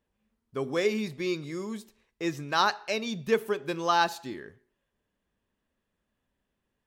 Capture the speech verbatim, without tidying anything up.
The way he's being used is not any different than last year.